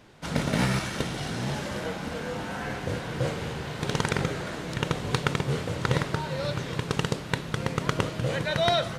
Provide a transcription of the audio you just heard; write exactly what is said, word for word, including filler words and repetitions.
Venga, dos.